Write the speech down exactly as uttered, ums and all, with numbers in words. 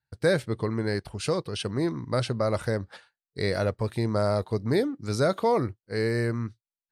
כתף בכל מיני תחושות, רשמים, מה שבא לכם על הפרקים הקודמים, וזה הכל.